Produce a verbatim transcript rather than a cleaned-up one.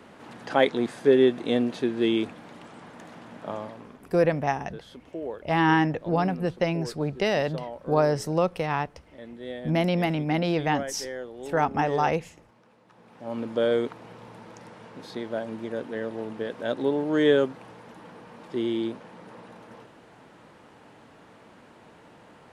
tightly fitted into the um, good and bad. The support, and the one of the things we did was look at many, many, many events right there, throughout my life. On the boat, let's see if I can get up there a little bit. That little rib, the